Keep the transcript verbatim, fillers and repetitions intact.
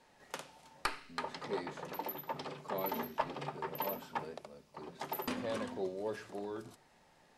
in this case, causes it to oscillate like this. Mechanical washboard.